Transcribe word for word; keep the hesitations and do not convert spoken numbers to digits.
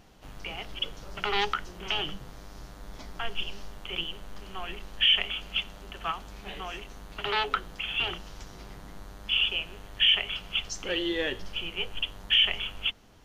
пять, блок B, один, три, ноль, шесть, два, ноль, блок C, семь, шесть, стоять, девять, шесть.